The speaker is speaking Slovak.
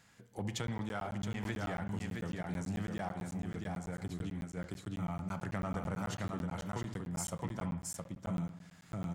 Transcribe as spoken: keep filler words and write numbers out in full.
Obyčajní ľudia nevedia, ako nevedia, nevedia, nevedia, ja keď chodím, ja keď chodím napríklad na prednášky, na prednášky, tak sa pýtam, sa pýtam